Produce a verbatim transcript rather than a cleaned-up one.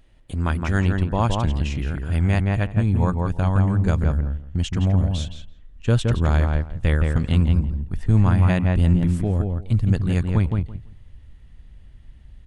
In my journey to Boston this year, I met at New York with our new governor, Mister Morris, just arrived there from England, with whom I had been before intimately acquainted.